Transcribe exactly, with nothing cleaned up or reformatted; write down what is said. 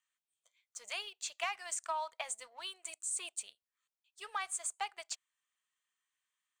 Today, Chicago is called as the Windy City. You might suspect that